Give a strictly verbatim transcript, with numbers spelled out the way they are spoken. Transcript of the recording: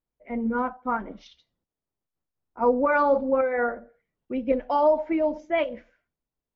and not punished. A world where we can all feel safe